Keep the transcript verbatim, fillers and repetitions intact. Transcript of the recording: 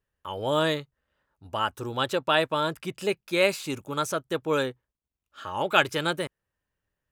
आंवंय! बाथरूमाच्या पायपांत कितले केंस शिरकून आसात तें पळय. हांव काडचें ना तें.